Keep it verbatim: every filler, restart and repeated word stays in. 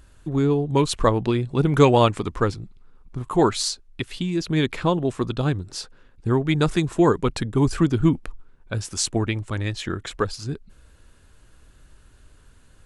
We'll most probably let him go on for the present. But of course, if he is made accountable for the diamonds, there will be nothing for it but to go through the hoop, as the sporting financier expresses it.